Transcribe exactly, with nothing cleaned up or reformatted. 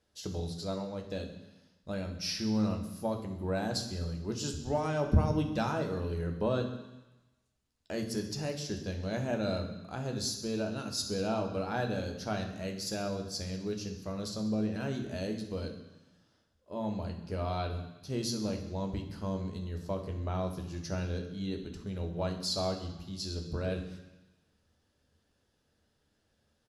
vegetables because I don't like that, like I'm chewing on fucking grass feeling, which is why I'll probably die earlier, but it's a texture thing. Like I had a, I had to spit out, not spit out, but I had to try an egg salad sandwich in front of somebody, and I eat eggs, but oh my god, tasted like lumpy cum in your fucking mouth as you're trying to eat it between a white soggy pieces of bread.